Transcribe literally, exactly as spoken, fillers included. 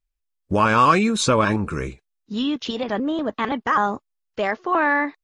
Why are you so angry? You cheated on me with Annabelle. Therefore,